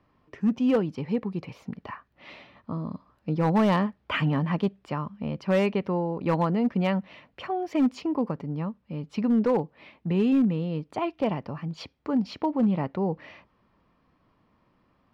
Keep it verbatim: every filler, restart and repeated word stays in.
드디어 이제 회복이 됐습니다. 어, 영어야 당연하겠죠. 예, 저에게도 영어는 그냥 평생 친구거든요. 예, 지금도 매일매일 짧게라도 한 십 분, 십오 분이라도